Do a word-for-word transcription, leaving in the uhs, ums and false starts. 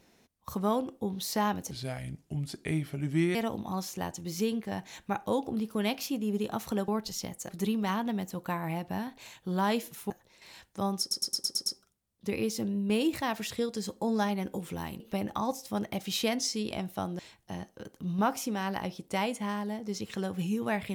Gewoon om samen te zijn, om te evalueren, om alles te laten bezinken. Maar ook om die connectie die we die afgelopen door te zetten. Drie maanden met elkaar hebben, live. Voor... Want er is een mega verschil tussen online en offline. Ik ben altijd van efficiëntie en van uh, het maximale uit je tijd halen. Dus ik geloof heel erg in